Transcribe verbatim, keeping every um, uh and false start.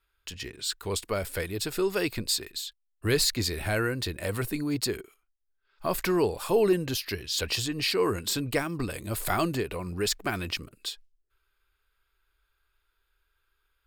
shortages caused by a failure to fill vacancies. Risk is inherent in everything we do. After all, whole industries such as insurance and gambling are founded on risk management.